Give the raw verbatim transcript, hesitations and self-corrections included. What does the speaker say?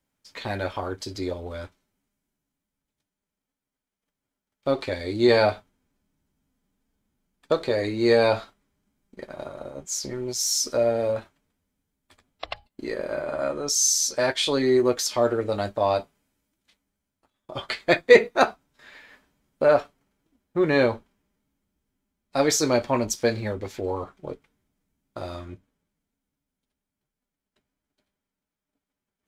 It's kind of hard to deal with. Okay, yeah. Okay, yeah. Yeah, it seems, uh... yeah, this actually looks harder than I thought. Okay. uh, who knew? Obviously my opponent's been here before. What? Um...